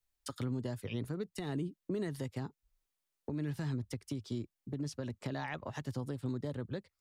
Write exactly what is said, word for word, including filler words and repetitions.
ثقل المدافعين. فبالتالي من الذكاء ومن الفهم التكتيكي بالنسبة لك كلاعب أو حتى توظيف المدرب لك